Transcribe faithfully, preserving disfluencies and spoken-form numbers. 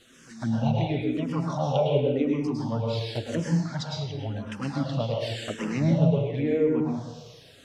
I'm happy you've never called out in the name of the Lord, that every Christian is born in twenty twenty, at the end of the year, when